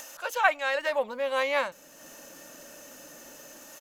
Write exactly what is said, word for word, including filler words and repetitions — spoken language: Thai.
ก็ใช่ไงแล้วใจผมทำยังไงอะ